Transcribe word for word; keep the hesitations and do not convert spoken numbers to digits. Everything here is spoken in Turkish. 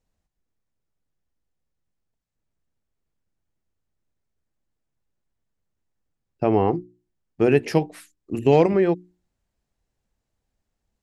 Tamam. Böyle çok zor mu yok?